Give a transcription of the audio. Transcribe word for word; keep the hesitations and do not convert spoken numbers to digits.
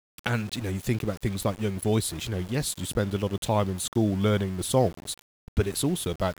And, you know, you think about things like Young Voices, you know, yes, you spend a lot of time in school learning the songs, but it's also about